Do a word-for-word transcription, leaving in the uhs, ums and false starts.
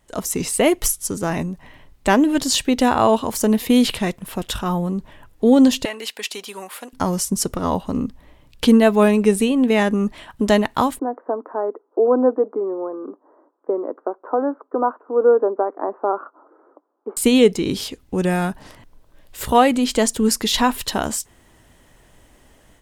auf sich selbst zu sein, dann wird es später auch auf seine Fähigkeiten vertrauen, ohne ständig Bestätigung von außen zu brauchen. Kinder wollen gesehen werden und deine Aufmerksamkeit ohne Bedingungen. Wenn etwas Tolles gemacht wurde, dann sag einfach, ich sehe dich oder freu dich, dass du es geschafft hast.